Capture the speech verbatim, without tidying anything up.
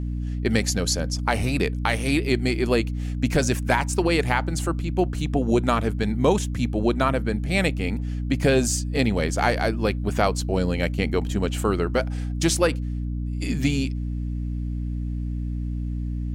It makes no sense. I hate it. I hate it, it like, because if that's the way it happens for people, people would not have been, most people would not have been panicking because anyways, I, I like, without spoiling, I can't go too much further, but just like the,